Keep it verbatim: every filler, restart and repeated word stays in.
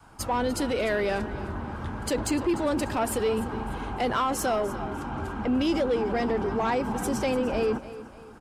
Responded to the area, took two people into custody, and also immediately rendered life-sustaining aid